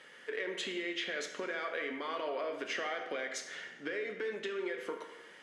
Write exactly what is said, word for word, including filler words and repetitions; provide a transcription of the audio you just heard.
M T H has put out a model of the triplex. They've been doing it for